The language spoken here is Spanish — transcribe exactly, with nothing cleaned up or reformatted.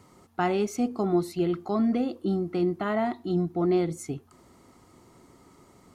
Parece como si el conde intentara imponerse.